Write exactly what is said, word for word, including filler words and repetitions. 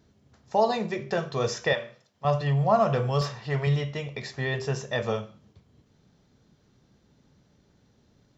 Falling victim to a scam must be one of the most humiliating experiences ever.